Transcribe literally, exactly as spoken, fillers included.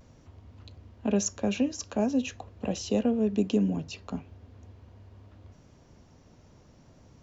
расскажи сказочку про серого бегемотика